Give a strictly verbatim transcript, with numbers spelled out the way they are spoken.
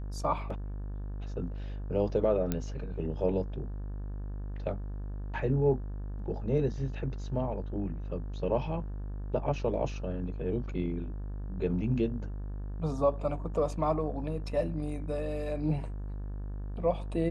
صح. أحسن من هو تبعد عن السكك الغلط وبتاع. حلوة وأغنية لذيذة تحب تسمعها على طول، فبصراحة لا، عشرة على عشرة يعني. كايروكي جامدين جدا. بالظبط، انا كنت بسمع له اغنية يا الميدان رحت